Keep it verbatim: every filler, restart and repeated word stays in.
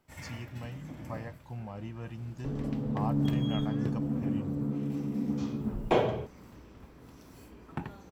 சீர்மை பயக்கும் அறிவறிந்து ஆற்றின் அடங்கப் பெறின்.